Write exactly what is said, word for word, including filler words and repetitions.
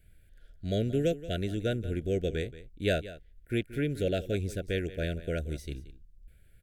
মণ্ডোৰক পানী যোগান ধৰিবৰ বাবে ইয়াক কৃত্ৰিম জলাশয় হিচাপে ৰূপায়ণ কৰা হৈছিল।